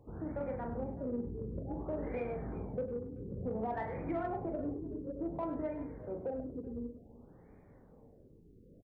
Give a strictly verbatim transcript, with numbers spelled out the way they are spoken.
Sí, porque también es de, de, de señora, yo no quiero decir también